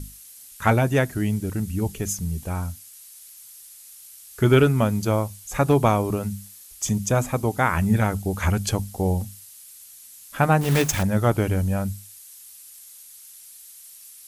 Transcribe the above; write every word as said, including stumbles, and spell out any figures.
갈라디아 교인들을 미혹했습니다. 그들은 먼저 사도 바울은 진짜 사도가 아니라고 가르쳤고 하나님의 자녀가 되려면